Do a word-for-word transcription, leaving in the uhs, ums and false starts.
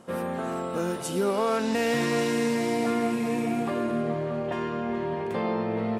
but your name.